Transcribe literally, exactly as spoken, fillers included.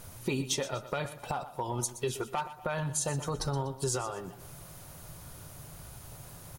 feature of both platforms is the backbone central tunnel design.